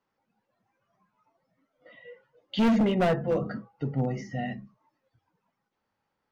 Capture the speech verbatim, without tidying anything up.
"Give me my book," the boy said.